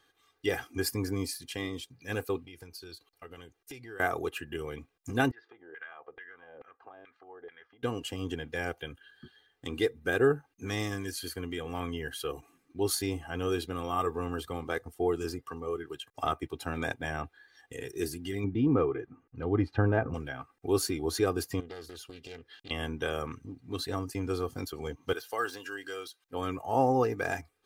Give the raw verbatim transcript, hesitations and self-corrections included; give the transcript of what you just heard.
yeah, this thing needs to change. N F L defenses are going to figure out what you're doing. Not just figure it out, but they're going to plan for it. And if you don't change and adapt and, and get better, man, it's just going to be a long year. So we'll see. I know there's been a lot of rumors going back and forth. Is he promoted? Which a lot of people turned that down. Is he getting demoted? Nobody's turned that one down. We'll see. We'll see how this team does this weekend, and um, we'll see how the team does offensively. But as far as injury goes, going all the way back